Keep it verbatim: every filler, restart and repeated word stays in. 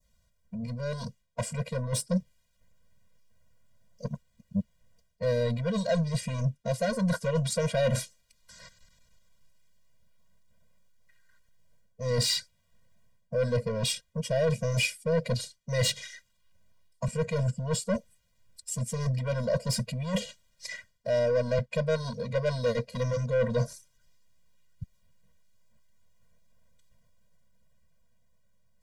جبال أفريقيا الوسطى. آه جبال الألب دي فين؟ أنا عايز أدي اختيارات بس أنا مش عارف. ماشي، أقول لك يا باشا مش عارف، أنا مش فاكر. ماشي، أفريقيا الوسطى، سلسلة جبال الأطلس الكبير، آه ولا جبل جبل كليمنجارو ده.